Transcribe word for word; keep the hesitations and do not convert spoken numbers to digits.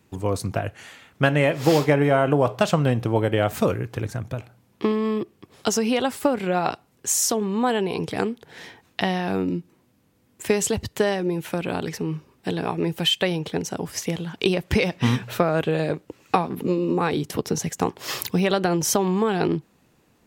och sånt där. Men är, vågar du göra låtar som du inte vågade göra förr till exempel? Mm, alltså hela förra sommaren egentligen. Um, för jag släppte min förra liksom, eller ja, min första egentligen så här officiella E P mm. för uh, ja, maj tjugohundrasexton. Och hela den sommaren